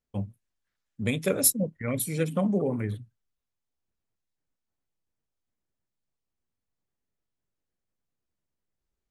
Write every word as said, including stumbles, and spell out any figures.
Bom, bem interessante, é uma sugestão boa mesmo.